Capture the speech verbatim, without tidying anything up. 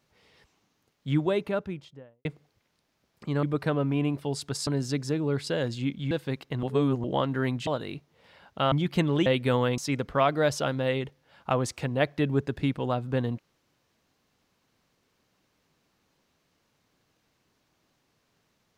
You wake up each day, you know, you become a meaningful specimen, as Zig Ziglar says, you, you specific and wandering journey. Um, you can leave going, see the progress I made. I was connected with the people I've been in.